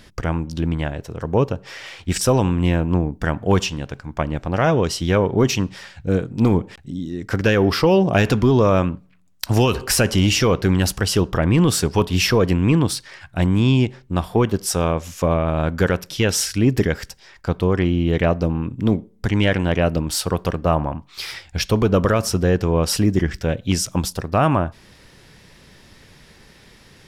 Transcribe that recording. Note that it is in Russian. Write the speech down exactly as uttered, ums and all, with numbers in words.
Прям для меня это работа. И в целом мне, ну, прям очень эта компания понравилась. И я очень, э, ну, когда я ушел, а это было... Вот, кстати, еще ты меня спросил про минусы. Вот еще один минус. Они находятся в городке Слидрехт, который рядом, ну, примерно рядом с Роттердамом. Чтобы добраться до этого Слидрехта из Амстердама,